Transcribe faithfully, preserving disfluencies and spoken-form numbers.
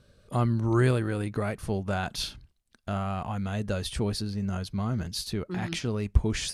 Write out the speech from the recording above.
I'm really, really grateful that uh, I made those choices in those moments to mm-hmm. actually push